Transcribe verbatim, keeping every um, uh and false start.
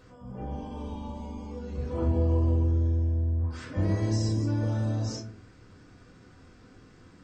Christmas.